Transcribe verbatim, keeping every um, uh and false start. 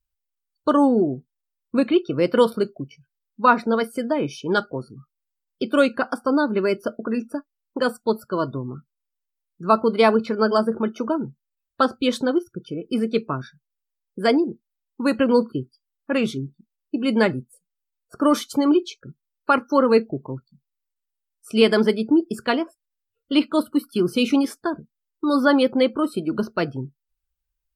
«Пру!» – выкрикивает рослый кучер, важно восседающий на козлах, и тройка останавливается у крыльца господского дома. Два кудрявых черноглазых мальчугана поспешно выскочили из экипажа. За ними выпрыгнул третий, рыженький и бледнолицый, с крошечным личиком фарфоровой куколки. Следом за детьми из коляски легко спустился еще не старый, но заметной проседью господин.